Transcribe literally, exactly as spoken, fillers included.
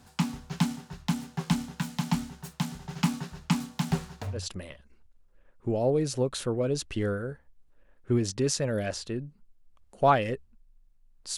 Man, who always looks for what is pure, who is disinterested, quiet,